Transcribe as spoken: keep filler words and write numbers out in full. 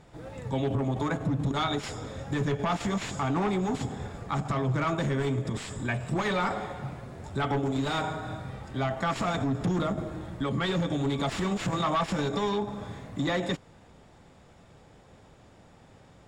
como promotores culturales, desde espacios anónimos hasta los grandes eventos, la escuela, la comunidad, la casa de cultura, los medios de comunicación son la base de todo y hay que